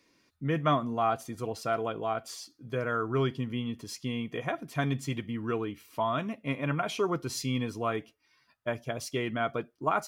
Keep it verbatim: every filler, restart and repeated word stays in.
mid-mountain lots, these little satellite lots that are really convenient to skiing, they have a tendency to be really fun. And, and I'm not sure what the scene is like at Cascade, Matt, but lots